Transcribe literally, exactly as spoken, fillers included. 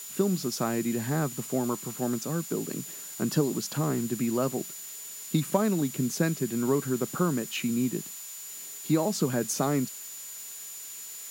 Film Society to have the former Performance Art Building until it was time to be leveled. He finally consented and wrote her the permit she needed. He also had signs